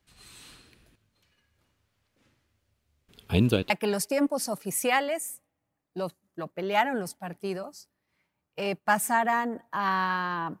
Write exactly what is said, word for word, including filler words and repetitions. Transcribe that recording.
Einseitig. Que los tiempos oficiales lo, lo pelearon los partidos, eh, pasaran a